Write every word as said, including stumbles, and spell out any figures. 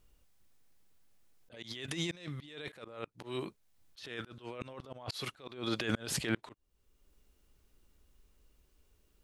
Ya yedi yine bir yere kadar bu şeyde duvarın orada mahsur kalıyordu. Daenerys gelip